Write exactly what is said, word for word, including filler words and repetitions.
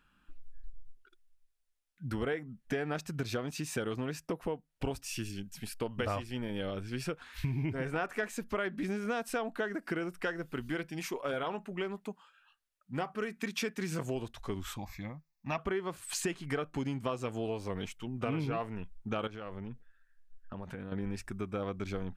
Добре, те нашите държавници сериозно ли са толкова прости си извинят? В смисъл, то без да. извинения. Смисъл, не знаят как се прави бизнес, знаят само как да крадат, как да прибират и нищо. А реално погледнато, направи три-четири завода тук до София. Направи във всеки град по един-два завода за нещо. Държавни. Mm-hmm. Държавни. Ама те нали не искат да дават държавни